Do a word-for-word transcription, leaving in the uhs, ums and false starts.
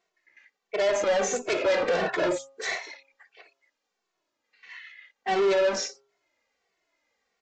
Gracias, te cuento después. Adiós.